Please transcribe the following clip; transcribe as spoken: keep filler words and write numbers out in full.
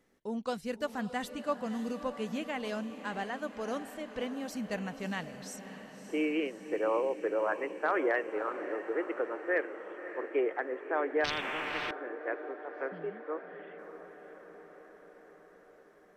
Un concierto fantástico con un grupo que llega a León avalado por once premios internacionales. Sí, pero, pero han estado ya en León, los deben de conocer, porque han estado ya en el Teatro San Francisco.